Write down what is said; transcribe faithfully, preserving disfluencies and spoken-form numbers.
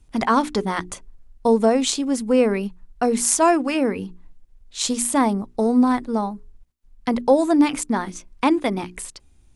And after that, although she was weary, oh so weary, she sang all night long, and all the next night and the next.